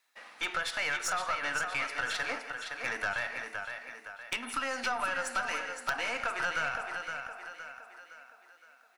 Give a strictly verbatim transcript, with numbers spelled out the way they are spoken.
ಈ ಪ್ರಶ್ನೆ ಎರಡ್ ಸಾವಿರದ ಹದಿನೈದರ ಕೇಸ್ ಪರೀಕ್ಷೆಯಲ್ಲಿ ಹೇಳಿದ್ದಾರೆ. ಇನ್ಫ್ಲೂಯೆನ್ಸಾ ವೈರಸ್ ನಲ್ಲಿ ಅನೇಕ ವಿಧದ